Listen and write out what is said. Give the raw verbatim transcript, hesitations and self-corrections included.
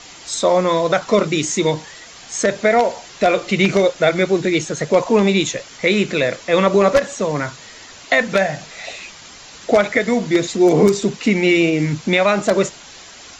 Sono d'accordissimo. Se però, te lo, ti dico dal mio punto di vista, se qualcuno mi dice che Hitler è una buona persona, e beh, qualche dubbio su, su chi mi, mi avanza questo